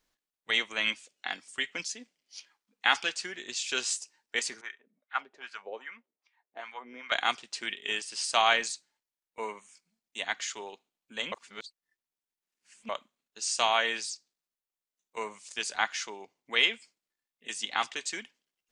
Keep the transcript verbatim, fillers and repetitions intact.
wavelength, and frequency. Amplitude is just basically, amplitude is a volume, and what we mean by amplitude is the size of the actual length, but the size of this actual wave is the amplitude.